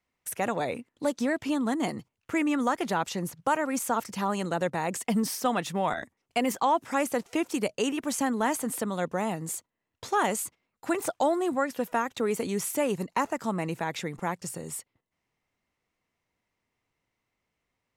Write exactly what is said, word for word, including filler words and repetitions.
getaway, like European linen, premium luggage options, buttery soft Italian leather bags, and so much more. And is all priced at fifty to eighty percent less than similar brands. Plus, Quince only works with factories that use safe and ethical manufacturing practices.